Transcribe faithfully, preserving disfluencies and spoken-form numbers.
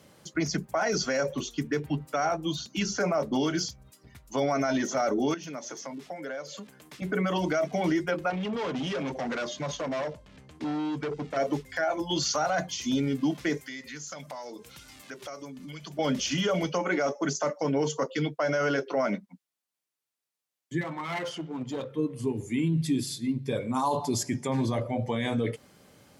Os principais vetos que deputados e senadores vão analisar hoje na sessão do Congresso, em primeiro lugar com o líder da minoria no Congresso Nacional, o deputado Carlos Zaratini, do P T de São Paulo. Deputado, muito bom dia, muito obrigado por estar conosco aqui no painel eletrônico. Bom dia, Márcio, bom dia a todos os ouvintes e internautas que estão nos acompanhando aqui